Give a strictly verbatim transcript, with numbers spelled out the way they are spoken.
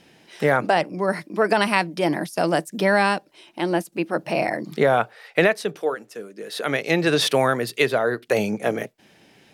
Yeah. But we're we're going to have dinner, so let's gear up and let's be prepared. Yeah, and that's important too. This, I mean, Into the Storm is is our thing. I mean,